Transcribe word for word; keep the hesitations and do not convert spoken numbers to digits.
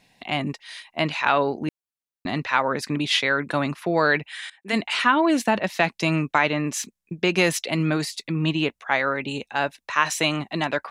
and and how leadership and power is going to be shared going forward, then how is that affecting Biden's biggest and most immediate priority of passing another